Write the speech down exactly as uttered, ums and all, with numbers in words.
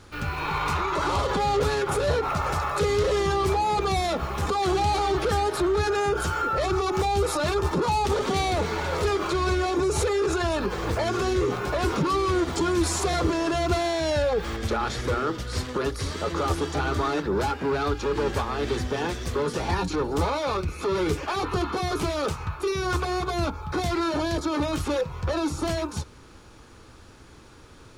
Josh Sturm sprints across the timeline, wrap around dribble behind his back, goes to Hatcher, long three, at the buzzer, dear mama, Carter Hatcher hits it, and it sends